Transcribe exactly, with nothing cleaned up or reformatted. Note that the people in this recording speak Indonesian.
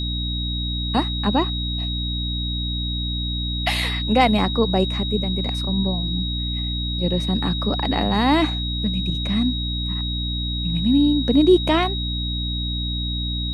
Hah? Apa? Enggak nih, aku baik hati dan tidak sombong. Jurusan aku adalah pendidikan. Kak. Ning, ning, ning, ning. Pendidikan.